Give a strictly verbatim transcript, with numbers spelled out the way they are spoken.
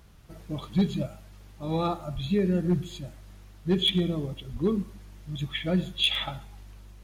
Уахӡыӡаа, ауаа абзиара рыдҵа, рыцәгьара уаҿагыл, узықәшәаз чҳа.